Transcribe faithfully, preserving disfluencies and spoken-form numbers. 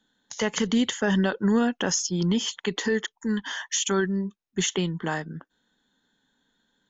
Der Kredit verhindert nur, dass die nicht getilgten Schulden bestehen bleiben.